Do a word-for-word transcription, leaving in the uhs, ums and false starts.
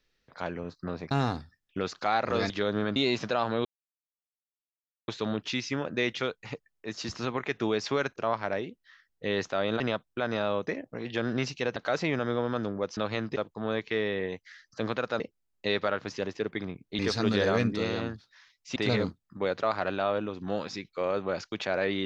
acá los, no sé, Ah, los carros, orgánico. yo en mi mente, y este trabajo me gustó muchísimo. De hecho, es chistoso porque tuve suerte de trabajar ahí. Eh, estaba bien, tenía planeado, ¿te? Porque yo ni siquiera tenía casa y un amigo me mandó un WhatsApp, no, gente, como de que están contratando eh, para el Festival Estéreo Picnic y que Organizando el fluyeran evento, bien. digamos. Sí, te dije, Claro. voy a trabajar al lado de los músicos, voy a escuchar ahí